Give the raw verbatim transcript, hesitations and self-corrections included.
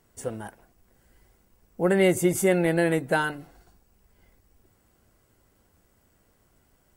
சொன்னார். உடனே சிஷ்யன் என்ன நினைத்தான்?